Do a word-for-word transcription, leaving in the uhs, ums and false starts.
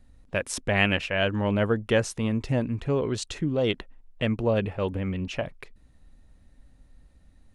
That Spanish admiral never guessed the intent until it was too late, and blood held him in check.